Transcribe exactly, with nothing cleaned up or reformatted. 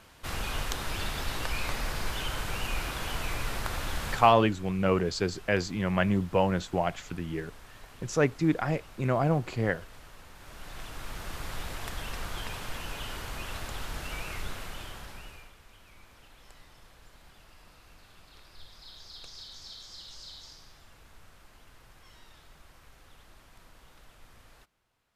colleagues will notice as, as, you know, my new bonus watch for the year. It's like, dude, I, you know, I don't care.